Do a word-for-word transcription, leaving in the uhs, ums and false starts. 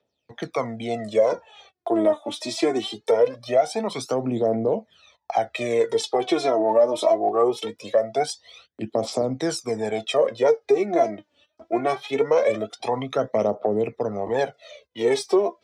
que también ya con la justicia digital ya se nos está obligando a que despachos de abogados, abogados litigantes y pasantes de derecho ya tengan una firma electrónica para poder promover. Y esto